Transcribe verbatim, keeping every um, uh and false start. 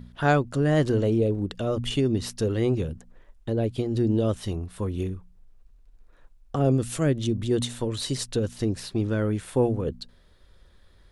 How gladly I would help you, Mister Lingard, and I can do nothing for you. I'm afraid your beautiful sister thinks me very forward.